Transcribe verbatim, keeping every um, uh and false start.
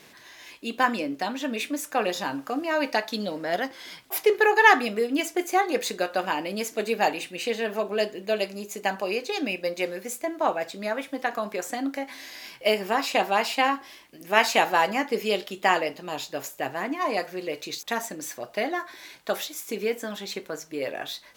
I pamiętam, że myśmy z koleżanką miały taki numer w tym programie, był niespecjalnie przygotowany, nie spodziewaliśmy się, że w ogóle do Legnicy tam pojedziemy i będziemy występować. I miałyśmy taką piosenkę: Ech, Wasia, Wasia, Wasia, Wania, ty wielki talent masz do wstawania, a jak wylecisz czasem z fotela, to wszyscy wiedzą, że się pozbierasz.